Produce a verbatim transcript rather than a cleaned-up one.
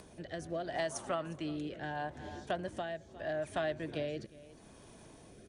as well as from the uh, from the fire uh, fire brigade.